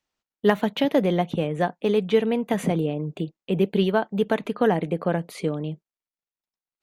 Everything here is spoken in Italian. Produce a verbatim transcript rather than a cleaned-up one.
La facciata della chiesa è leggermente a salienti ed è priva di particolari decorazioni.